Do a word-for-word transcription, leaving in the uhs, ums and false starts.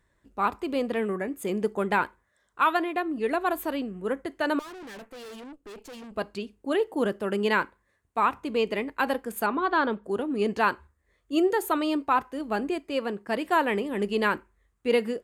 பார்த்திபேந்திரனுடன் சேர்ந்து கொண்டான். அவனிடம் இளவரசரின் முரட்டுத்தனமான நடத்தையையும் பேச்சையும் பற்றி குறை கூறத் தொடங்கினான். பார்த்திபேந்திரன் அதற்கு சமாதானம் கூற முயன்றான். இந்த சமயம் பார்த்து வந்தியத்தேவன் கரிகாலனை அணுகினான். பிறகு